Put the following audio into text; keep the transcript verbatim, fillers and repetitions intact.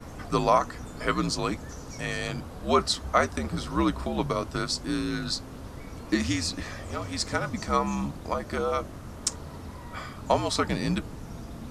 the lock, Heaven's Lake. And what's I think is really cool about this is he's, you know, he's kind of become like a, almost like an ind